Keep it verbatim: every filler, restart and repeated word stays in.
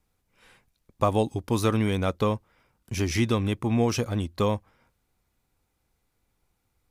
Pavol upozorňuje na to, že Židom nepomôže ani to,